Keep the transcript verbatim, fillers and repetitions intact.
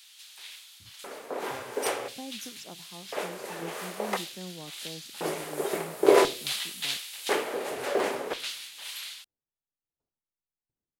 Five groups of households were given different waters in relation to their input depth.